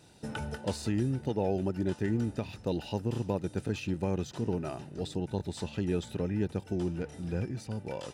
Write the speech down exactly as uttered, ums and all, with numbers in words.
الصين تضع مدينتين تحت الحظر بعد تفشي فيروس كورونا، والسلطات الصحية الأسترالية تقول لا إصابات.